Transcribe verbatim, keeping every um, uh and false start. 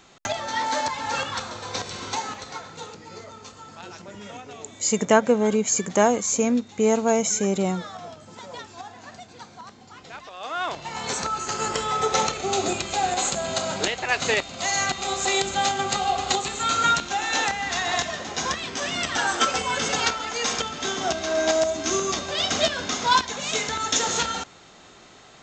всегда говори всегда семь первая серия